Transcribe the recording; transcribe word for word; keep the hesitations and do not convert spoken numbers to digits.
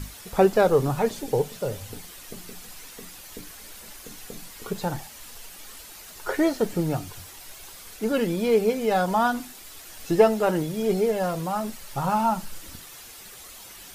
팔자로는 할 수가 없어요. 그렇잖아요. 그래서 중요한 거예요. 이걸 이해해야만, 지장간을 이해해야만, 아,